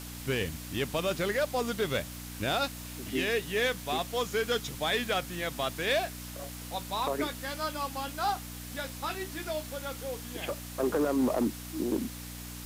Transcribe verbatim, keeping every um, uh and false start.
प्रेम, ये पता चल गया पॉजिटिव है ना? ये ये बापों से जो छुपाई जाती हैं बातें और बाप का कहना ना मानना, ये सारी चीजें उस वजह से होती हैं। अंकल हम